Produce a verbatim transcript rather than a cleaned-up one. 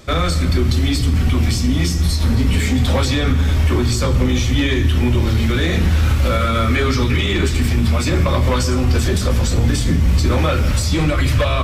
Est-ce que tu es optimiste ou plutôt pessimiste? Si tu me dis que tu finis troisième, tu aurais dit ça au premier juillet et tout le monde aurait rigolé. Euh, mais aujourd'hui, si tu finis troisième, par rapport à la saison que tu as fait, tu seras forcément déçu. C'est normal. Si on n'arrive pas